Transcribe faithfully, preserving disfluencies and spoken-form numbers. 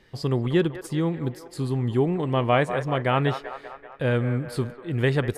so eine weirde Beziehung mit zu so einem Jungen und man weiß erstmal gar nicht, ähm, zu, in welcher Beziehung